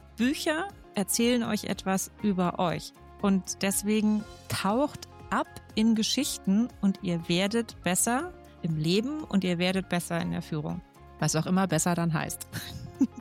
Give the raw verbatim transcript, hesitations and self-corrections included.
Bücher erzählen euch etwas über euch und deswegen taucht ab in Geschichten und ihr werdet besser im Leben und ihr werdet besser in der Führung. Was auch immer besser dann heißt.